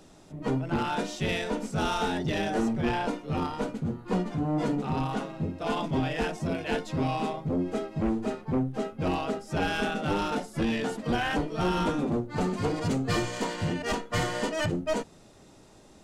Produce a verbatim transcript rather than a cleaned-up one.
В нашім саді скветла, а то моє сердечко до села си сплетла.